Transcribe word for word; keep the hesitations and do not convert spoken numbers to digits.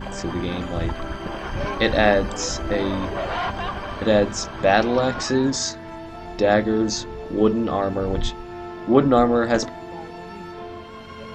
to the game. Like, it adds a, it adds battle axes, daggers, wooden armor, which wooden armor has